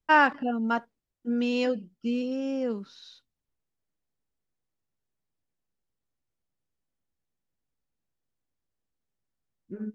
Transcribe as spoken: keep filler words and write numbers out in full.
Caraca, ma- meu Deus.